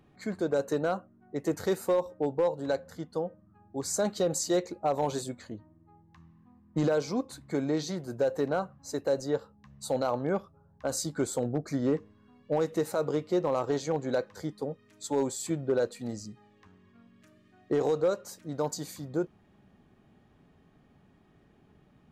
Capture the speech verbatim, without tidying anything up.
culte d'Athéna était très fort au bord du lac Triton au cinquième siècle avant Jésus-Christ. Il ajoute que l'égide d'Athéna, c'est-à-dire son armure, ainsi que son bouclier, ont été fabriqués dans la région du lac Triton, soit au sud de la Tunisie. Hérodote identifie deux